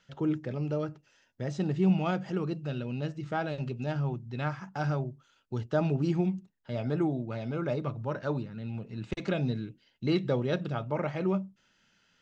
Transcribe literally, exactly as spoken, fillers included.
كل الكلام دوت. بحيث ان فيهم مواهب حلوه جدا، لو الناس دي فعلا جبناها واديناها حقها و... واهتموا بيهم، هيعملوا هيعملوا لعيبه كبار قوي. يعني الم- الفكره ان ال... ليه الدوريات بتاعت بره حلوه؟